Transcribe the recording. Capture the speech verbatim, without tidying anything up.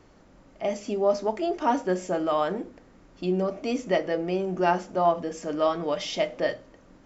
as he was walking past the salon he noticed that the main glass door of the salon was shattered